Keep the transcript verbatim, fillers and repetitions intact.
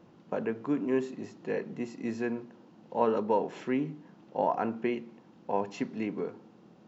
but the good news is that this isn't all about free or unpaid or cheap labour